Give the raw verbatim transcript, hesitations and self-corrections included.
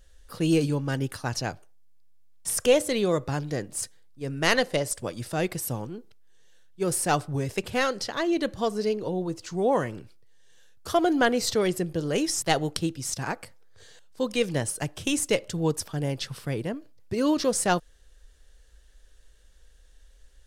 Clear your money clutter. Scarcity or abundance. You manifest what you focus on. Your self-worth account. Are you depositing or withdrawing? Common money stories and beliefs that will keep you stuck. Forgiveness, a key step towards financial freedom. Build yourself